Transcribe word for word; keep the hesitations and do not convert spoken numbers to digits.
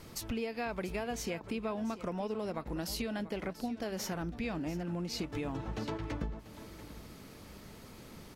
Despliega brigadas y activa un macromódulo de vacunación ante el repunte de sarampión en el municipio.